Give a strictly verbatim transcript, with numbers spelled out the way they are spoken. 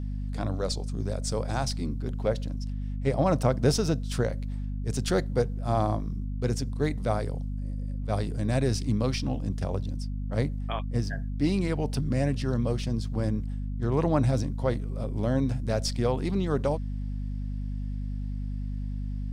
kind of wrestle through that. So asking good questions. Hey, I want to talk, this is a trick. It's a trick, but um, but it's a great value, value, and that is emotional intelligence, right? Oh, okay. Is being able to manage your emotions when your little one hasn't quite uh, learned that skill, even your adult.